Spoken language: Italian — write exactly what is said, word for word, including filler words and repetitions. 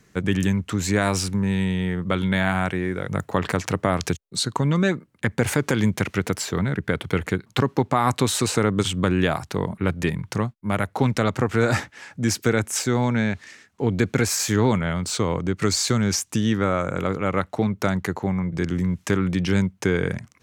degli entusiasmi balneari da, da qualche altra parte. Secondo me è perfetta l'interpretazione, ripeto, perché troppo pathos sarebbe sbagliato là dentro, ma racconta la propria disperazione o depressione, non so, depressione estiva, la, la racconta anche con dell'intelligente